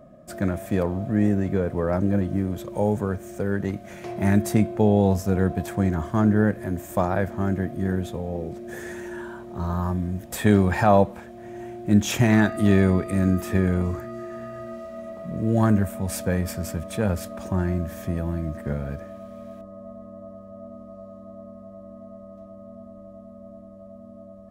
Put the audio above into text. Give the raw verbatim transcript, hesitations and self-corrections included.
It's going to feel really good, where I'm going to use over thirty antique bowls that are between one hundred and five hundred years old um, to help enchant you into wonderful spaces of just plain feeling good.